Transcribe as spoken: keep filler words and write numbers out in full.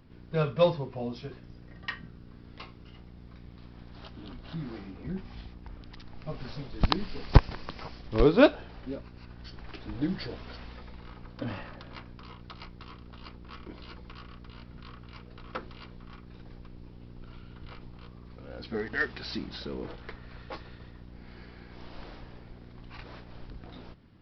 The belt will polish it. Key right here. Up to see the new truck. Oh, is it? Yep. It's a new truck. It's very dark to see, so.